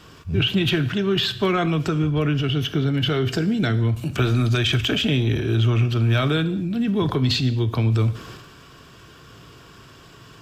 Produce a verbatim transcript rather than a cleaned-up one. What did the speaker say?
Już niecierpliwość spora, no te wybory troszeczkę zamieszały w terminach, bo prezydent zdaje się wcześniej złożył ten wniosek, ale no nie było komisji, nie było komu do